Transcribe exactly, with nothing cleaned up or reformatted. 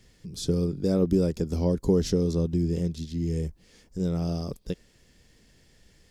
So that'll be like at the hardcore shows, I'll do the N G G A. And then I'll think